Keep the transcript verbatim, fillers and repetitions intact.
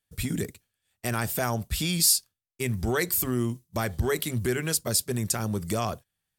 therapeutic. And I found peace in breakthrough by breaking bitterness, by spending time with God.